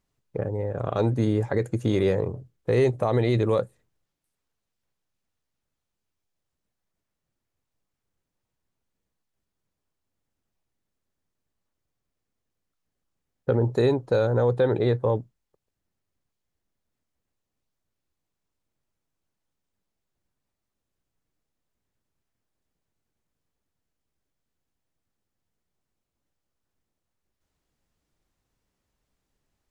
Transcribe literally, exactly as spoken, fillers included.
يعني عندي حاجات كتير يعني. انت ايه انت عامل ايه دلوقتي؟ طب انت إيه انت ناوي تعمل ايه طب؟